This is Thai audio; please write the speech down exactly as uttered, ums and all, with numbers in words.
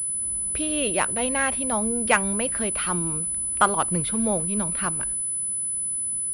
พี่อยากได้หน้าที่น้องยังไม่เคยทำตลอดหนึ่งชั่วโมงที่น้องทำอะ